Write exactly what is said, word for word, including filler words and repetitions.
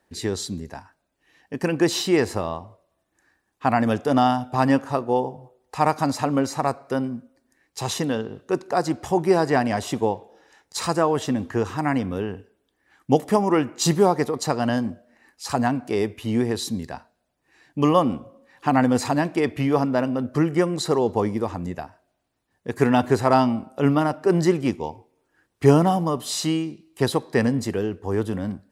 지었습니다. 그런 그 시에서 하나님을 떠나 반역하고 타락한 삶을 살았던 자신을 끝까지 포기하지 아니하시고 찾아오시는 그 하나님을 목표물을 집요하게 쫓아가는 사냥개에 비유했습니다. 물론 하나님을 사냥개에 비유한다는 건 불경스러워 보이기도 합니다. 그러나 그 사랑 얼마나 끈질기고 변함없이 계속되는지를 보여주는